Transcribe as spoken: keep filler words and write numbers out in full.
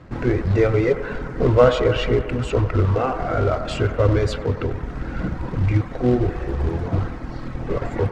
Puis derrière, on va chercher tout simplement à la, cette fameuse photo. Du coup, la photo